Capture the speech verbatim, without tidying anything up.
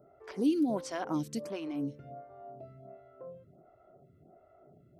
Clean water after cleaning.